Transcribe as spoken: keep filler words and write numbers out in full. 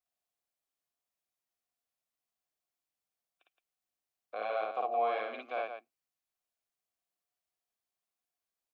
آه طب ومين تاني؟